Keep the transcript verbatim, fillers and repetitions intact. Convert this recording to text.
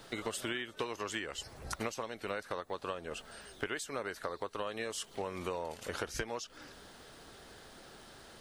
Hay que construir todos los días, no solamente una vez cada cuatro años, pero es una vez cada cuatro años cuando ejercemos